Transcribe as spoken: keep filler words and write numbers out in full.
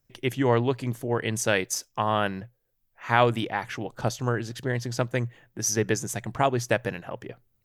if you are looking for insights on how the actual customer is experiencing something, this is a business that can probably step in and help you.